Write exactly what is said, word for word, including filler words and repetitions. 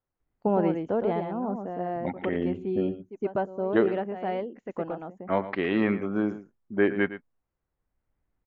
como de historia, ¿no? O sea, Ok, porque sí, sí. sí pasó Yo, y gracias a él se conoce. ok, entonces, de, de